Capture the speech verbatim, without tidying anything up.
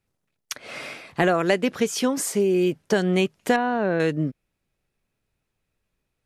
Alors, la dépression, c'est un état euh,